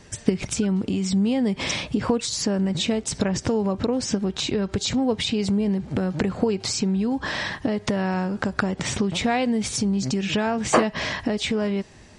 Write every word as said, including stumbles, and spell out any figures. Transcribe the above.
тем измены, и хочется начать с простого вопроса, почему вообще измены приходят в семью, это какая-то случайность, не сдержался человек,